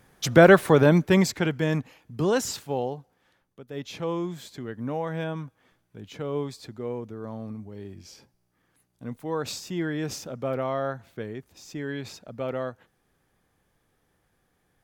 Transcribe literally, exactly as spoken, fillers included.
Much better for them. Things could have been blissful, but they chose to ignore him. They chose to go their own ways. And if we're serious about our faith, serious about our